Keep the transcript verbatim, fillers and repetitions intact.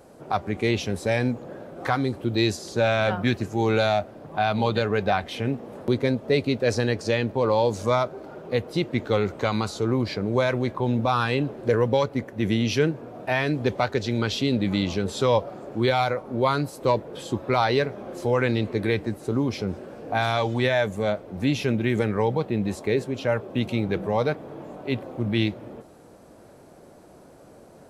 applications and coming to this uh, yeah. beautiful uh, uh, model reduction. We can take it as an example of uh, a typical CAMA solution where we combine the robotic division and the packaging machine division. So we are one-stop supplier for an integrated solution. Uh, we have a vision-driven robot in this case, which are picking the product. It could be